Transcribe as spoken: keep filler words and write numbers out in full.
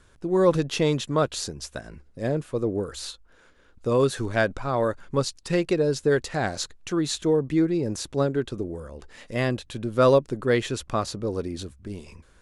The world had changed much since then, and for the worse. Those who had power must take it as their task to restore beauty and splendor to the world, and to develop the gracious possibilities of being.